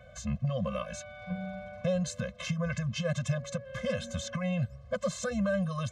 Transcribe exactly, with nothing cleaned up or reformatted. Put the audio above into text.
normalize. Hence the cumulative jet attempts to pierce the screen at the same angle as